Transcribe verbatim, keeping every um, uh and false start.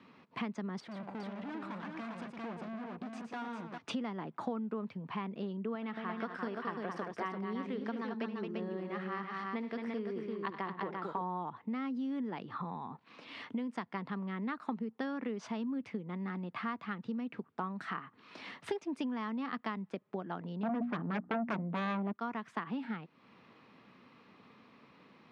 แพนจะมาชวนคุยเรื่องของอาการเจ็บปวดจากระบบดิจิตอลที่หลายๆคนรวมถึงแพนเองด้วยนะคะก็เคยผ่านประสบการณ์นี้หรือกำลังเป็นอยู่เลยนะคะนั่นก็คืออาการปวดคอหน้ายื่นไหลห่อเนื่องจากการทำงานหน้าคอมพิวเตอร์หรือใช้มือถือนานๆในท่าทางที่ไม่ถูกต้องค่ะซึ่งจริงๆแล้วเนี่ยอาการเจ็บปวดเหล่านี้เนี่ยมันสามารถป้องกันได้แล้วก็รักษาให้หาย